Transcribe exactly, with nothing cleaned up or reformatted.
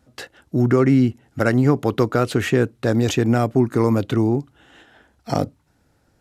údolí Vraního potoka, což je téměř jedna a půl kilometru. A